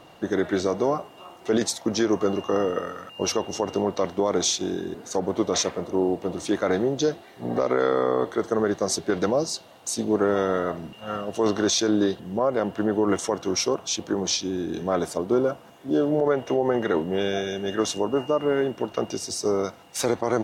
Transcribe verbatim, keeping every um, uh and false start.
Adică repriza a doua. Felicit cu Girul pentru că au jucat cu foarte multă ardoare și s-au bătut așa pentru, pentru fiecare minge, dar cred că nu meritam să pierdem azi. Sigur, au fost greșeli mari, am primit golurile foarte ușor, și primul și mai ales al doilea. E un moment, un moment greu, mi-e, mi-e greu să vorbesc, dar important este să, să reparăm